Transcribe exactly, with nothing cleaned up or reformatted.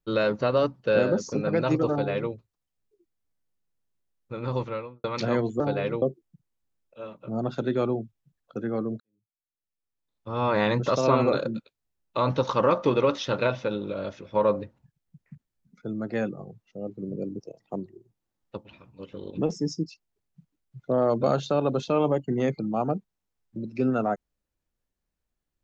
البتاع دوت آه، آه، بس كنا الحاجات دي بناخده في بقى. العلوم. كنا بناخده في العلوم زمان أوي. ايوه في العلوم. بالظبط. اه آه. انا خريج علوم، خريج علوم. اه يعني انت بشتغل انا اصلا. دلوقتي اه انت اتخرجت ودلوقتي شغال في ال- في الحوارات دي. في المجال، اه شغال في المجال بتاعي الحمد لله. طب الحمد لله. بس يا سيدي، فبقى اشتغل بشتغل بقى كيميائي في المعمل. بتجيلنا